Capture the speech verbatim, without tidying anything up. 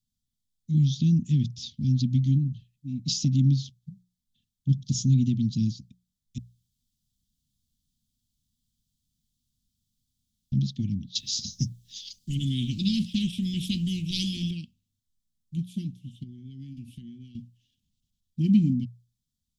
O yüzden evet, bence bir gün istediğimiz noktasına gidebileceğiz. Biz göremeyeceğiz. Göremeyeceğiz. Ama sen şimdi mesela bir rally'yle gitsen Türkiye'ye ya da Venüs'e ya da ne bileyim ben.